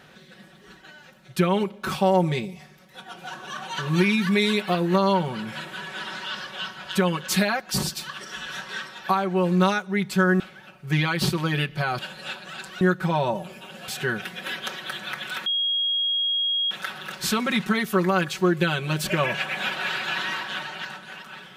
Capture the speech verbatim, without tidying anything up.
Don't call me. Leave me alone. Don't text. I will not return the isolated path. Your call, mister. Somebody pray for lunch. We're done. Let's go.